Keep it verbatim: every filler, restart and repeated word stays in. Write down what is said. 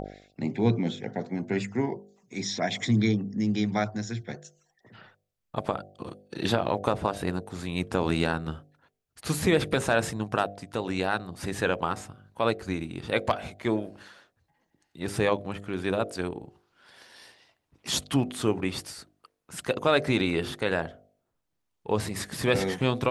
nem todo, mas é praticamente peixe cru. Isso acho que ninguém, ninguém bate nesse aspecto. Opa, já ao bocado falaste aí na cozinha italiana. Se tu tivesse que pensar assim num prato italiano, sem ser a massa, qual é que dirias? É que pá, é que eu, eu sei algumas curiosidades, eu estudo sobre isto. Se ca- Qual é que dirias, se calhar? Ou assim, se tivesse que Uh, escolher um